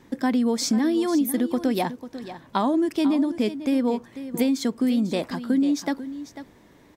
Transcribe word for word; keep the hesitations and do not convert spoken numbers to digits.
かりをしないようにすることや、仰向け寝の徹底を全職員で確認した